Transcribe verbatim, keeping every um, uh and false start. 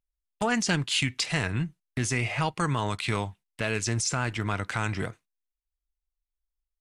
Coenzyme Q ten is a helper molecule that is inside your mitochondria.